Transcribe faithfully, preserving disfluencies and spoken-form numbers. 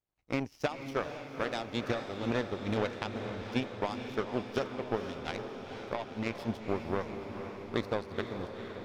In South Shore, right now details are limited, but we know what happened in Deep Rock Circle just before midnight off Nations Ford Road. Please tell us the victim was